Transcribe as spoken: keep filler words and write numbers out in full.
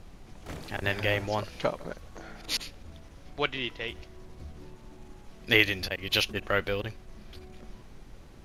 And then game one. What did he take? He didn't take, he just did pro building.